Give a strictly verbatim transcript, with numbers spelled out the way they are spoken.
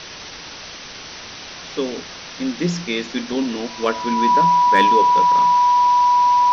So in this case we don't know what will be the value of the graph.